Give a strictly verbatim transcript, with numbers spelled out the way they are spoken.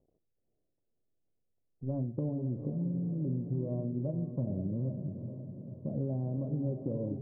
Vâng, tôi thì cũng bình thường, vẫn khỏe. Gọi là mọi người kiểu